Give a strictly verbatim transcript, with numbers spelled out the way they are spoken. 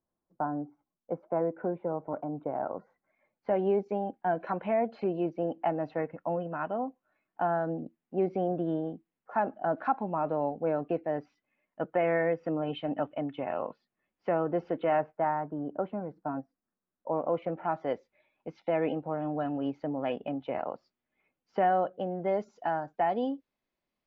response is very crucial for M J Ls. So using, uh, compared to using atmospheric-only model, um, using the uh, couple model will give us a better simulation of M J Ls. So this suggests that the ocean response or ocean process is very important when we simulate M J Ls. So in this uh, study,